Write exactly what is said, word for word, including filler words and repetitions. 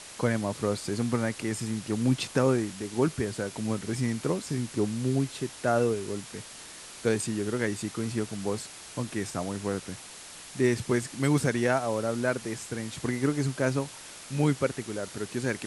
con Emma Frost. Es un personaje que se sintió muy chetado de, de golpe, o sea, como recién entró, se sintió muy chetado de golpe. Entonces sí, yo creo que ahí sí coincido con vos, aunque está muy fuerte. Después me gustaría ahora hablar de Strange, porque creo que es un caso muy particular, pero quiero saber qué